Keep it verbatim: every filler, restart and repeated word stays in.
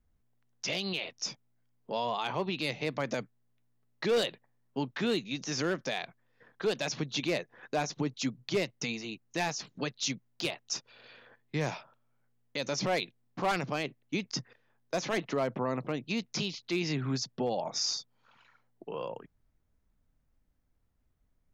Dang it. Well, I hope you get hit by the... Good. Well, good. You deserve that. Good. That's what you get. That's what you get, Daisy. That's what you get. Yeah. Yeah, that's right. Piranha Plant. You t that's right, Dry Piranha Plant. You teach Daisy who's boss. Well...